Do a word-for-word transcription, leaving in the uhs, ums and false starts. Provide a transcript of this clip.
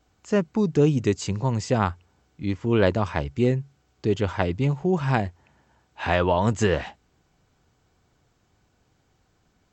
在不得已的情况下，渔夫来到海边，对着海边呼喊：“海王子！”